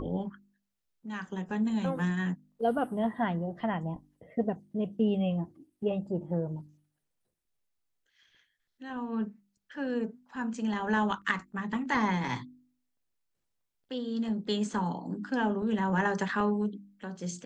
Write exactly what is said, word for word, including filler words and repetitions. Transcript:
หนักแล้วก็เหนื่อยต้องมากแล้วแบบเนื้อหาเยอะขนาดเนี้ยคือแบบในปีหนึ่งอะเรียนกี่เทอมอะเราคือความจริงแล้วเราอะอัดมาตั้งแต่ปีหนึ่งปีสองคือเรารู้อยู่แล้วว่าเราจะเข้าโลจิสติ